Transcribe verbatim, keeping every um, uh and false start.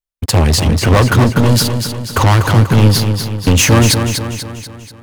Drug companies, car companies, insurance